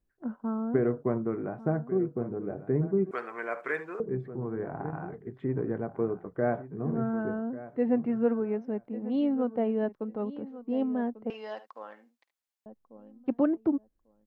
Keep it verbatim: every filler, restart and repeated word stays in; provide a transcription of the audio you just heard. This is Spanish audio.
Ajá. Pero cuando la saco y cuando la tengo y cuando me la aprendo, es como de, ah, qué chido, ya la puedo tocar, ¿no? Ah, te sentís orgulloso de ti mismo, te ayuda con tu autoestima, te ayuda con... ¿Qué pone tu